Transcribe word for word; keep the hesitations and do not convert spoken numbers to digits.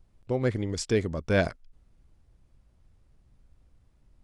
Don't make any mistake about that.